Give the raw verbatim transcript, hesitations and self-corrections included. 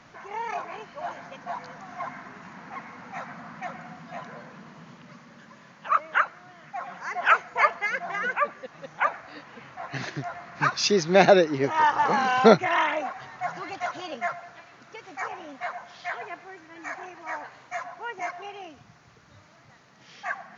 She's mad at you. Oh, okay. Go get the kitty. Get the kitty. Put that person on your table. Where's that kitty?